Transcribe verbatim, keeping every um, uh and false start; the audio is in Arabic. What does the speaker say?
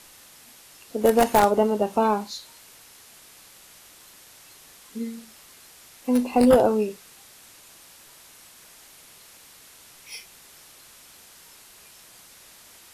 وده دفع وده ما دفعش. كانت حلوة قوي.